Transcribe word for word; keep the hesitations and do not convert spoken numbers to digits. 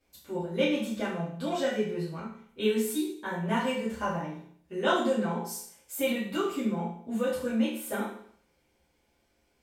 pour les médicaments dont j'avais besoin et aussi un arrêt de travail. L'ordonnance, c'est le document où votre médecin